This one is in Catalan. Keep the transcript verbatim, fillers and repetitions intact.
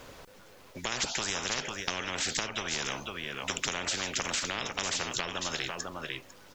Va estudiar Dret a la Universitat d'Oviedo, doctorant-se en Internacional a la Central de Madrid.